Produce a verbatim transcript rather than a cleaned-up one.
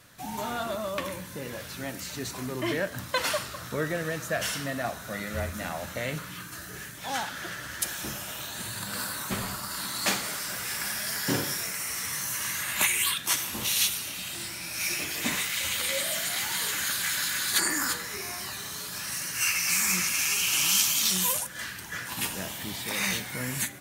Whoa. Okay, let's rinse just a little bit. We're going to rinse that cement out for you right now, okay? Uh. That piece right there for you.